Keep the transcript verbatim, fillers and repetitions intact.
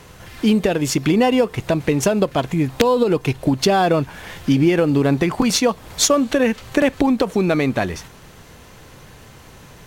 interdisciplinario que están pensando a partir de todo lo que escucharon y vieron durante el juicio. Son tres, tres puntos fundamentales.